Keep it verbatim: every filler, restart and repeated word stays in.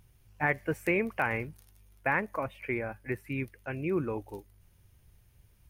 At the same time, Bank Austria received a new logo.